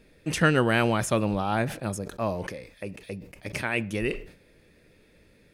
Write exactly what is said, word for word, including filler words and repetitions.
turned around when I saw them live, and I was like, oh, okay, I I, I kind of get it.